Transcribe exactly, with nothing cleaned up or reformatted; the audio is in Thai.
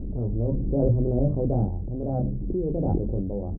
อ้าวแล้วจะทำอะไรให้เขาด่าธรรมดาพี่ก็ด่าทุกคนปะวะ